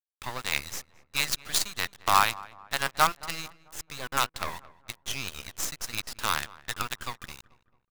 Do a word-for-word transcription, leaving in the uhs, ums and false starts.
Polonaise is preceded by an andante spianato in G in six eight time and unaccompanied.